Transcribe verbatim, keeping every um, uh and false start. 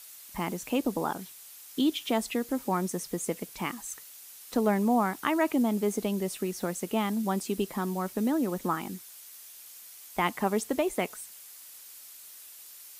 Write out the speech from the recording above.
Pad is capable of. Each gesture performs a specific task. To learn more, I recommend visiting this resource again once you become more familiar with Lion. That covers the basics.